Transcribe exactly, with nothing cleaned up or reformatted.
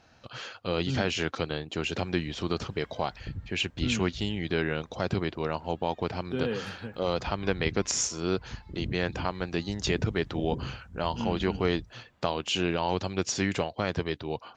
呃，一开嗯始可能就是他们的语速都特别快，就是比说嗯，英语的人快特别多，然后包括他们的，对对，呃，他们的每个词里边他们的音节特别多，然后嗯嗯就会导致，然后他们的词语转换也特别多，